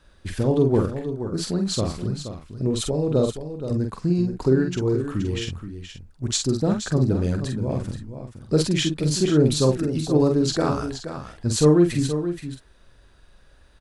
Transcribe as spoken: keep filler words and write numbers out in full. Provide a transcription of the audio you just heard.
He fell to work, whistling softly, and was swallowed up in the clean, clear joy of creation, which does not come to man too often, lest he should consider himself the equal of his God, and so refuse